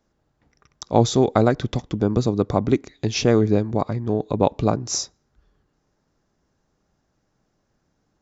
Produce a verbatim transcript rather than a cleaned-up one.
Also, I like to talk to members of the public and share with them what I know about plants.